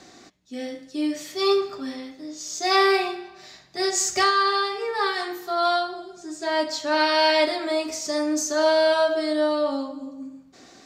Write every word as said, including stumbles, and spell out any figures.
Yet you think we're the same. The skyline falls as I try to make sense of it all.